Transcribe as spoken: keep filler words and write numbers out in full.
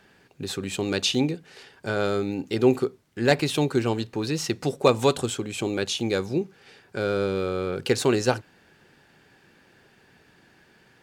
les solutions de matching. Euh, et donc, la question que j'ai envie de poser, c'est pourquoi votre solution de matching à vous, euh, quels sont les arguments